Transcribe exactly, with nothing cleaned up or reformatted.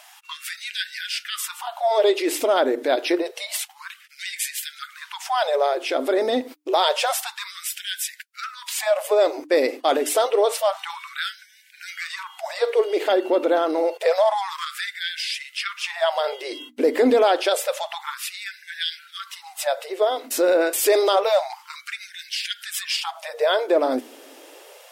Am venit la Iași ca să fac o înregistrare pe acele discuri. Nu există magnetofoane la acea vreme. La această demonstrație îl observăm pe Alexandru Osvald Teodoreanu, lângă el poetul Mihai Codreanu, tenorul Ravega și George Amandi. Plecând de la această fotografie, noi am luat inițiativa să semnalăm în primul rând șaptezeci și șapte de ani de la